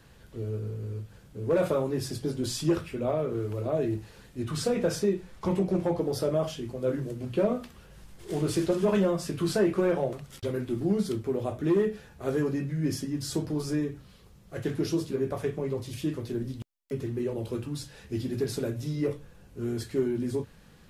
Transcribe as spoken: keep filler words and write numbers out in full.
Euh, voilà, enfin, on est cette espèce de cirque là, euh, voilà, et, et tout ça est assez. Quand on comprend comment ça marche et qu'on a lu mon bouquin, on ne s'étonne de rien. C'est tout ça est cohérent. Jamel Debbouze, pour le rappeler, avait au début essayé de s'opposer à quelque chose qu'il avait parfaitement identifié quand il avait dit que Dieu était le meilleur d'entre tous et qu'il était le seul à dire euh, ce que les autres.